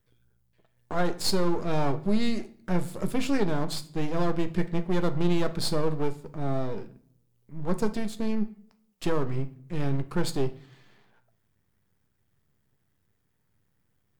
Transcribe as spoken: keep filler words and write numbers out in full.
All right, so uh, we have officially announced the L R B picnic. We had a mini episode with, uh, what's that dude's name? Jeremy and Christy.